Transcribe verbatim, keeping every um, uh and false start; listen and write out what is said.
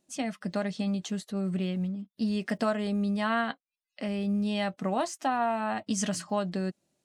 в которых я не чувствую времени, и которые меня не просто израсходуют,